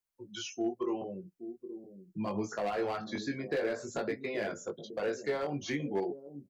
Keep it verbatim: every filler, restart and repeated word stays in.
descubro um, uma música lá e um artista e me interessa em saber quem é, sabe? Parece que é um jingle